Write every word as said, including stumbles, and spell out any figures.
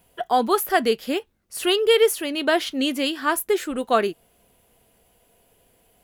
অবস্থা দেখে শ্রীঙ্গেরি শ্রীনিবাস নিজেই হাসতে শুরু করে।